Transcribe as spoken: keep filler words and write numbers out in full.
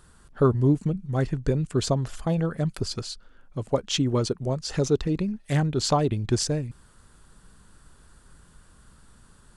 Her movement might have been for some finer emphasis of what she was at once hesitating and deciding to say.